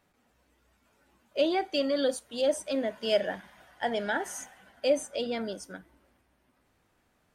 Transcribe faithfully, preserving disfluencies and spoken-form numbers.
Ella tiene los pies en la tierra, además, es ella misma.